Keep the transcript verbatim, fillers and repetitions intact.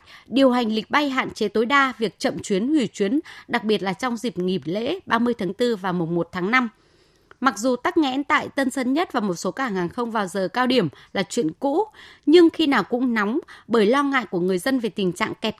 điều hành lịch bay hạn chế tối đa việc chậm chuyến hủy chuyến, đặc biệt là trong dịp nghỉ lễ ba mươi tháng tư và mùng một tháng năm. Mặc dù tắc nghẽn tại Tân Sơn Nhất và một số cảng hàng không vào giờ cao điểm là chuyện cũ, nhưng khi nào cũng nóng bởi lo ngại của người dân về tình trạng kẹt